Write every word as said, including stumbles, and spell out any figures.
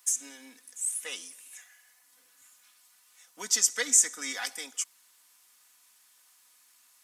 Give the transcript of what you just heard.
faith, which is basically, I think,